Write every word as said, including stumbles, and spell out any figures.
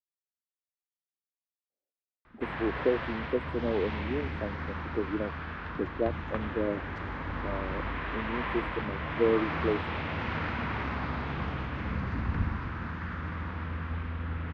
Just for healthy intestinal and immune function, because you know the gut and the uh, immune system are very close.